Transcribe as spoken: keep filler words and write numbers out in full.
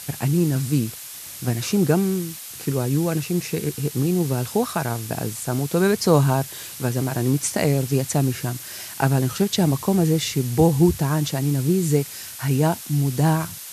אני נביא. ואנשים גם, כאילו, היו אנשים שהאמינו והלכו אחריו, ואז שמו אותו בבית סוהר, ואז אמר, אני מצטער, ויצא משם. אבל אני חושבת שהמקום הזה שבו הוא טען שאני נביא, זה היה מודע